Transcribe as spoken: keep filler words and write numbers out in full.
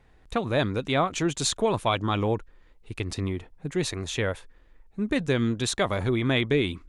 "Tell them that the archer is disqualified, my lord," he continued, addressing the sheriff, "and bid them discover who he may be.